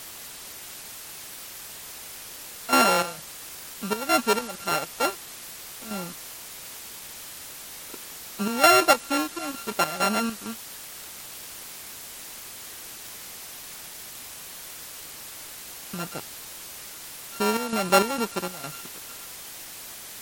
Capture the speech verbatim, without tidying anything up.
어, 노래 들으면 다 알걸? 응. 리얼더 콘텐츠가 얼마인지. 맞아. 들으면 멜로디 들으면 아시죠?